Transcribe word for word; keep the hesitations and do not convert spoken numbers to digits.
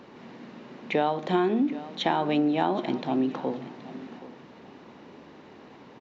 Joel Tan, Chow Wing Yeow, and Tommy Koh.